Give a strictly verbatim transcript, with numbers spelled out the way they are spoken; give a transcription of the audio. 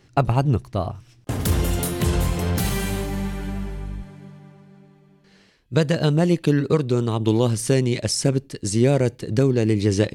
أبعد نقطة. بدأ ملك الأردن عبد الله الثاني السبت زيارة دولة للجزائر